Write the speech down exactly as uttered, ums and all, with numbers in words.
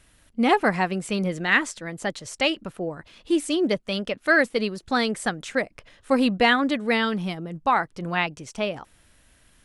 Never having seen his master in such a state before, he seemed to think at first that he was playing some trick, for he bounded round him and barked and wagged his tail.